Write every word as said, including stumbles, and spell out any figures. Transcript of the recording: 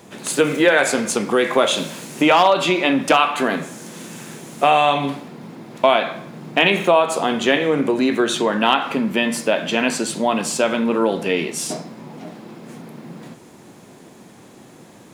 Some, yeah, some, some great question. Theology and doctrine. Um, all right. Any thoughts on genuine believers who are not convinced that Genesis one is seven literal days?